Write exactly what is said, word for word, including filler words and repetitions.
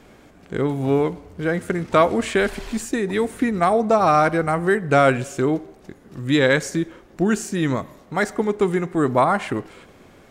eu vou já enfrentar o chefe, que seria o final da área, na verdade, se eu viesse por cima. Mas como eu tô vindo por baixo,